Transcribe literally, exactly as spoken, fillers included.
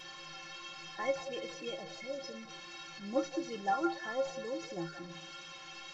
Als wir es ihr erzählten, musste sie lauthals loslachen.